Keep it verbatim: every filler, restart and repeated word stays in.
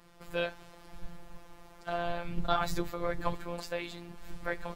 that um, I still feel very comfortable on stage and very comfortable.